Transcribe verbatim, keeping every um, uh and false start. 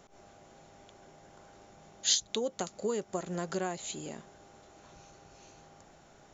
что такое порнография